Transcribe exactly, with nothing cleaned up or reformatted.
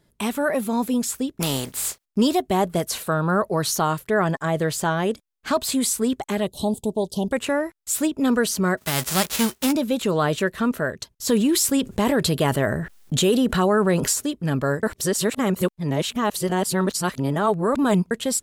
ever-evolving sleep needs. Need a bed that's firmer or softer on either side? Helps you sleep at a comfortable temperature? Sleep Number smart beds let you individualize your comfort, so you sleep better together. J D Power ranks Sleep Number purchased